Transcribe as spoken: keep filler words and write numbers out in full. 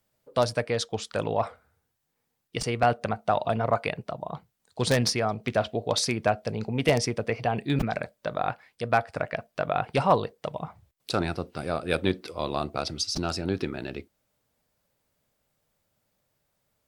ottaa sitä keskustelua, ja se ei välttämättä ole aina rakentavaa, kun sen sijaan pitäisi puhua siitä, että niin kuin miten siitä tehdään ymmärrettävää ja backtrackattavaa ja hallittavaa. Se on ihan totta, ja, ja nyt ollaan pääsemässä sen asian ytimeen, eli